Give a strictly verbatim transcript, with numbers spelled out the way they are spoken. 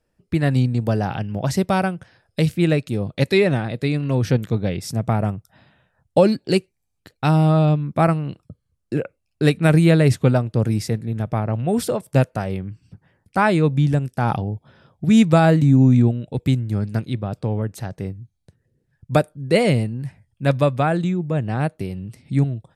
pinaniniwalaan mo. Kasi parang, I feel like yo, ito yun ah, ito yung notion ko guys, na parang, all, like, um, parang, like, na-realize ko lang to recently na parang most of the time, tayo bilang tao, we value yung opinion ng iba towards atin. But then, nabavalue ba natin yung